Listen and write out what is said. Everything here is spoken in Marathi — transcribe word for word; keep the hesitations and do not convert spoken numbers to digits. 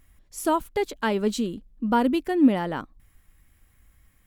सॉफ्टटचऐवजी बार्बिकन मिळाला.